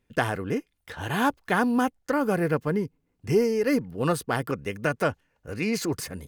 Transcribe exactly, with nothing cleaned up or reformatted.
केटाहरूले खराब काम मात्र गरेर पनि धेरै बोनस पाएको देख्दा त रिस उठ्छ नि।